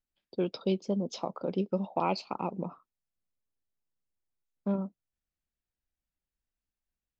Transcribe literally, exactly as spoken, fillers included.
就是推荐的巧克力跟花茶嘛。嗯